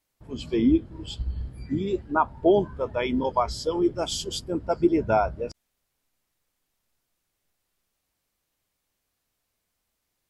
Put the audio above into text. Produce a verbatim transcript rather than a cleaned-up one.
os veículos e na ponta da inovação e da sustentabilidade.